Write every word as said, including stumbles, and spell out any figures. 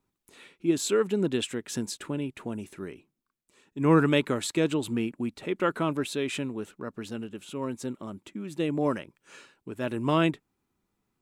He has served in the district since twenty twenty-three. In order to make our schedules meet, we taped our conversation with Representative Sorensen on Tuesday morning. With that in mind,